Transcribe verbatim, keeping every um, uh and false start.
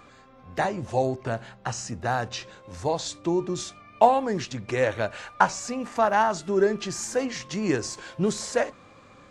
Dai volta à cidade, vós todos homens de guerra, assim farás durante seis dias, no sétimo